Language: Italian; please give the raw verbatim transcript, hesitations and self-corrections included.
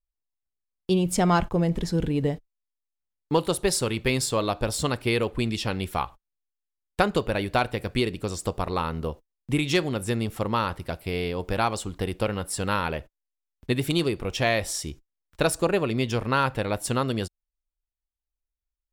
Inizia Marco mentre sorride. Molto spesso ripenso alla persona che ero quindici anni fa. Tanto per aiutarti a capire di cosa sto parlando, dirigevo un'azienda informatica che operava sul territorio nazionale, ne definivo i processi, trascorrevo le mie giornate relazionandomi a